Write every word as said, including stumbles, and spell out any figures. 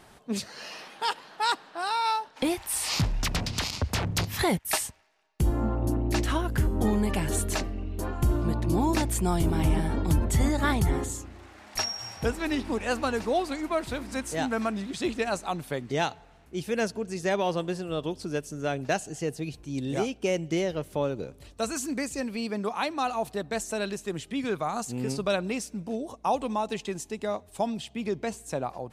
It's Fritz. Talk ohne Gast. Mit Moritz Neumeier und Till Reiners. Das finde ich gut. Erstmal eine große Überschrift sitzen, ja. wenn man die Geschichte erst anfängt. Ja, ich finde das gut, sich selber auch so ein bisschen unter Druck zu setzen und sagen, das ist jetzt wirklich die legendäre ja. Folge. Das ist ein bisschen wie, wenn du einmal auf der Bestsellerliste im Spiegel warst, mhm. kriegst du bei deinem nächsten Buch automatisch den Sticker vom Spiegel Bestseller-Autor.